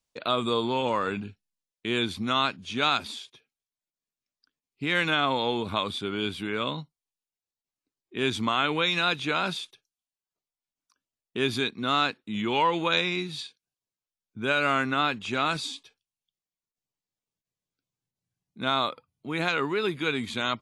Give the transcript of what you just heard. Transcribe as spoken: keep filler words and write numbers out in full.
of the Lord is not just. Hear now, O house of Israel, is my way not just? Is it not your ways that are not just? Now, we had a really good example